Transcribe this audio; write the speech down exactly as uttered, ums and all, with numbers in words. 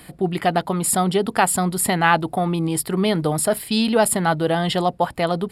Pública da Comissão de Educação do Senado com o ministro Mendonça Filho, a senadora Ângela Portela do